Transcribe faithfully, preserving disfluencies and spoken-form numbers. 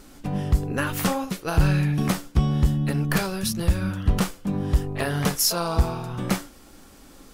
Now full of life and colors new, and it's all